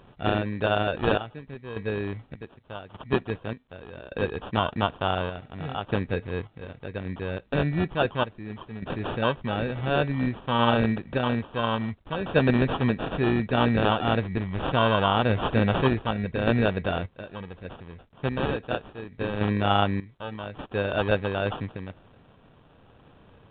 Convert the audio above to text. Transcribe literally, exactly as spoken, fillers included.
And uh, yeah, I think that the, the, the, it's uh, a bit different. Uh, it's not not uh, I think that uh, they're going to. And you play quite a few instruments yourself, mate. How do you find going from playing so many instruments to going out, out as a bit of a solo artist? And I saw you playing the Burn the other day at one of the festivals. For me, it's actually been um, almost uh, a revelation for me.